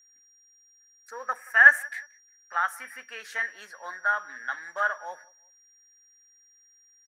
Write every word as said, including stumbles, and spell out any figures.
So the first classification is on the number of